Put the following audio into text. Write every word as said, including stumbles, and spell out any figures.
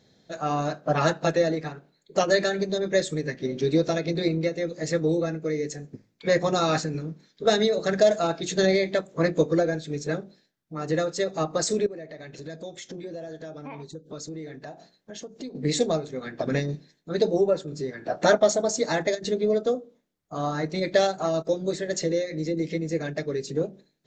আহ রাহাত ফাতে আলি খান। তো তাদের গান কিন্তু আমি প্রায় শুনে থাকি, যদিও তারা কিন্তু ইন্ডিয়াতে এসে বহু গান করে গেছেন, তবে এখনো আসেন না। তবে আমি ওখানকার আহ, কিছুদিন আগে একটা অনেক পপুলার গান শুনেছিলাম, আহ, যেটা হচ্ছে আহ, পাসুরি বলে একটা গান ছিল, যেটা কোক স্টুডিও দ্বারা যেটা বানানো হয়েছিল পাসুরি গানটা। আর সত্যি ভীষণ ভালো ছিল গানটা, মানে আমি তো বহুবার শুনছি এই গানটা। তার পাশাপাশি আরেকটা গান ছিল কি বলতো, আই থিঙ্ক একটা আহ, কম বয়সের একটা ছেলে নিজে লিখে নিজে গানটা করেছিল।